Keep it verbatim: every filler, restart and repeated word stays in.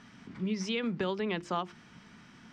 museum building itself